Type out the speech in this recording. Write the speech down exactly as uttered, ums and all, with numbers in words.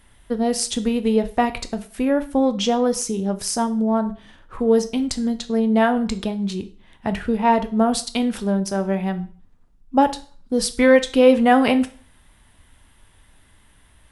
this to be the effect of fearful jealousy of someone who was intimately known to Genji and who had most influence over him. But the spirit gave no influence.